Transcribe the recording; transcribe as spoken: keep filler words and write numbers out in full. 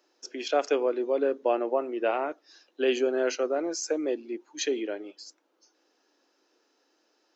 پیشرفت والیبال بانوان می‌دهد، لژیونر شدن سه ملی پوش ایرانی است.